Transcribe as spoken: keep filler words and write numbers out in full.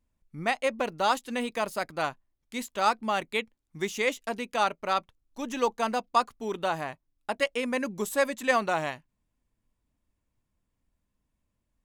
ਮੈਂ ਇਹ ਬਰਦਾਸ਼ਤ ਨਹੀਂ ਕਰ ਸਕਦਾ ਕਿ ਸਟਾਕ ਮਾਰਕੀਟ ਵਿਸ਼ੇਸ਼ ਅਧਿਕਾਰ ਪ੍ਰਾਪਤ ਕੁੱਝ ਲੋਕਾਂ ਦਾ ਪੱਖ ਪੂਰਦਾ ਹੈ ਅਤੇ ਇਹ ਮੈਨੂੰ ਗੁੱਸੇ ਵਿੱਚ ਲਿਆਉਂਦਾ ਹੈ।